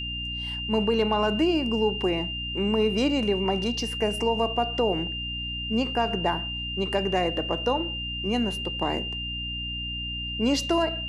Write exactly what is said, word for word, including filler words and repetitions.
Мы были молодые и глупые. Мы верили в магическое слово «потом». Никогда, никогда это «потом» не наступает. Ничто